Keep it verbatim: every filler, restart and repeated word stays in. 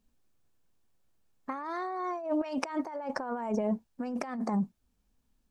Ay, me encanta la caballo, me encantan.